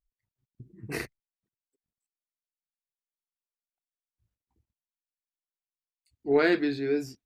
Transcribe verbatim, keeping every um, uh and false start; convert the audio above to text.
Ouais, B G, vas-y.